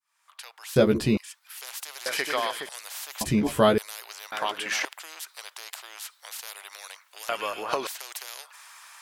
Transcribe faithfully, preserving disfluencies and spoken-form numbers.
October seventeenth. Festivities kick off on the sixteenth, Friday night with impromptu ship cruise and a day cruise on Saturday morning. We'll have a host hotel